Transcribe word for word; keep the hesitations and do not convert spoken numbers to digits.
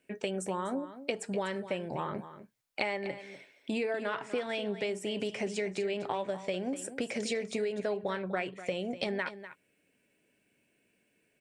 things long. It's one thing long. And you're not feeling busy because you're doing all the things, because you're doing the one right thing in that